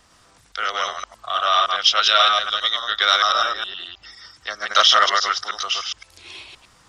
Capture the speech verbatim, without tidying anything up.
Pero bueno, ahora pensar ya en el domingo que queda nada y, y a intentar sacar los tres puntos.